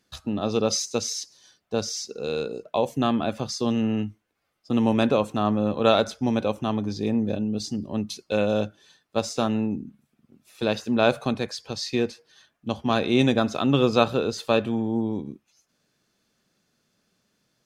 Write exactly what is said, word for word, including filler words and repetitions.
Also dass, dass, dass äh, Aufnahmen einfach so, ein, so eine Momentaufnahme oder als Momentaufnahme gesehen werden müssen und äh, was dann vielleicht im Live-Kontext passiert, nochmal eh eine ganz andere Sache ist, weil du